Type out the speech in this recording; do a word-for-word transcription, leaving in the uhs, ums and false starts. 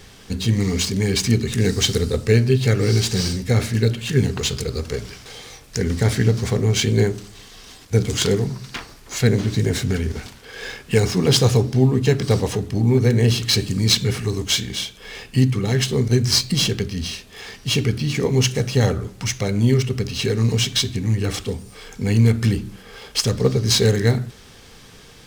με κείμενο στη Νέα Εστία το χίλια εννιακόσια τριάντα πέντε και άλλο ένα στα ελληνικά φύλλα το χίλια εννιακόσια τριάντα πέντε. Τα ελληνικά φύλλα προφανώς είναι, δεν το ξέρω, φαίνεται ότι είναι εφημερίδα. Η Ανθούλα Σταθοπούλου και έπειτα Βαφοπούλου δεν έχει ξεκινήσει με φιλοδοξίες, ή τουλάχιστον δεν τις είχε πετύχει. Είχε πετύχει όμως κάτι άλλο, που σπανίως το πετυχαίνουν όσοι ξεκινούν γι' αυτό, να είναι απλή. Στα πρώτα της έργα